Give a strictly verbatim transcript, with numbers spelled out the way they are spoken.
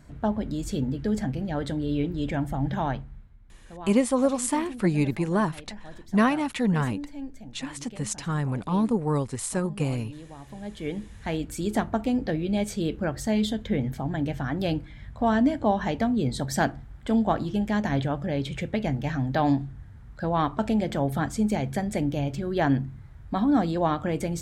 包括以前亦都曾經有眾議院議長訪台。It is a little sad for you to be left, night after night, just at this time when all the world is so gay. 話風一轉，係指責北京對於呢一次佩洛西率團訪問嘅反應。佢話呢一個係當然屬實，中國已經加大咗佢哋咄咄逼人嘅行動。佢話北京嘅做法先至係真正嘅挑釁。馬克內爾話佢哋正